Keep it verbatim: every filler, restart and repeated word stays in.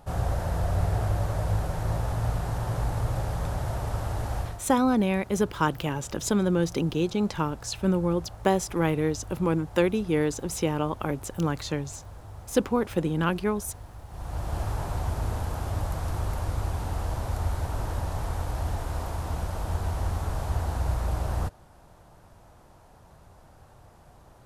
Sal on Air is a podcast of some of the most engaging talks from the world's best writers of more than thirty years of Seattle arts and lectures. Support for the inaugural